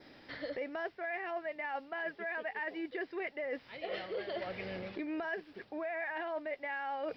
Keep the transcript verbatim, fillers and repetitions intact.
They must wear a helmet now. Must wear a helmet, as you just witnessed. I didn't know that walking in. You must wear a helmet now.